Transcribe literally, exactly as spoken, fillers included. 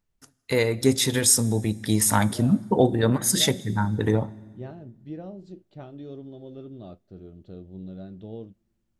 e, geçirirsin bu bilgiyi sanki. Ya Nasıl oluyor? Nasıl ya şekillendiriyor? yani birazcık kendi yorumlamalarımla aktarıyorum tabii bunları. Yani doğru